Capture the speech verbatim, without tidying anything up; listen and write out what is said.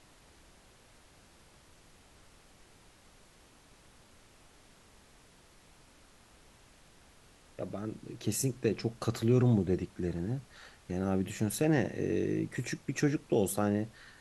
Ya ben kesinlikle çok katılıyorum bu dediklerine. Yani abi düşünsene, e, küçük bir çocuk da olsa hani